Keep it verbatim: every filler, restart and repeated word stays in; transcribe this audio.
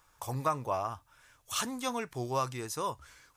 건강과 환경을 보호하기 위해서